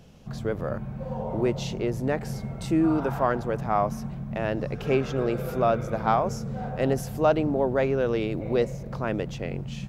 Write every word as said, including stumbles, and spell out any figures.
River, which is next to the Farnsworth house and occasionally floods the house and is flooding more regularly with climate change.